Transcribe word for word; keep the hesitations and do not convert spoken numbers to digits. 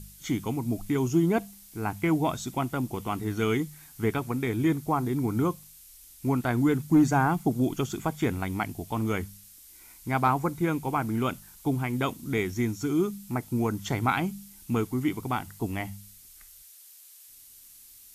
chỉ có một mục tiêu duy nhất là kêu gọi sự quan tâm của toàn thế giới về các vấn đề liên quan đến nguồn nước, nguồn tài nguyên quý giá phục vụ cho sự phát triển lành mạnh của con người. Nhà báo Vân Thiêng có bài bình luận cùng hành động để gìn giữ mạch nguồn chảy mãi. Mời quý vị và các bạn cùng nghe.